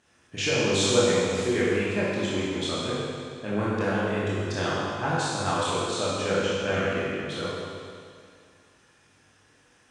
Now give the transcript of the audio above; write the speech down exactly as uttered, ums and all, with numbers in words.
Michel was sweating with fear, but he kept his weakness under, and went down into the town, past the house where the sub-judge had barricaded himself.